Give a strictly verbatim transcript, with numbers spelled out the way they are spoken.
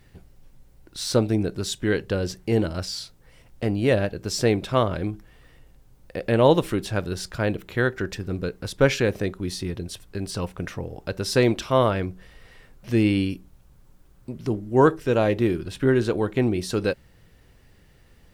something that the Spirit does in us, and yet at the same time, and all the fruits have this kind of character to them, but especially I think we see it in, in self-control. At the same time, the the work that I do, the Spirit is at work in me so that